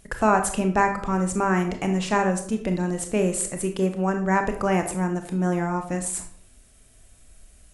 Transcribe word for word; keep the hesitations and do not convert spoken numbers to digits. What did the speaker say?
Thoughts came back upon his mind, and the shadows deepened on his face as he gave one rapid glance around the familiar office.